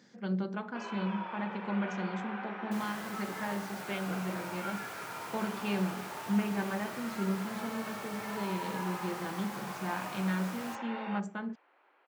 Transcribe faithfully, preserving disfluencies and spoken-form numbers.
de pronto otra ocasión para que conversemos un poco más acerca de estos temas, de las guerras, porque me llama la atención incluso algunas cosas de los vietnamitas. O sea, en Asia han sido bastante